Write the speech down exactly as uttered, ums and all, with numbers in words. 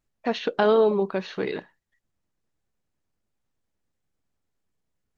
Cacho... Amo cachoeira.